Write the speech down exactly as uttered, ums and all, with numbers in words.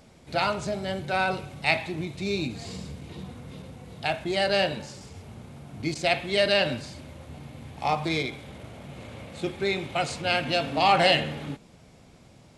transcendental activities, appearance, disappearance of the Supreme Personality of Godhead.